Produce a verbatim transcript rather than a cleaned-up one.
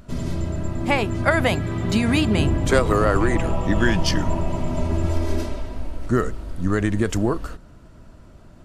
Hey, Irving, do you read me? Tell her I read her. He reads you. Good. You ready to get to work?